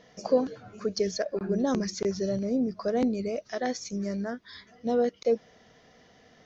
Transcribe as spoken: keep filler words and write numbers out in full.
ko kugeza ubu nta masezerano y'imikoranire arasinyana n'abategura